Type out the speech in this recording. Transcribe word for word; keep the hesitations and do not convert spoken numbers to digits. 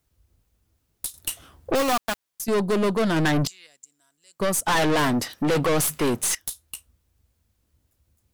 Ụlọ kachasị ogologo na Nigeria dị na Lagos Island, Lagos State.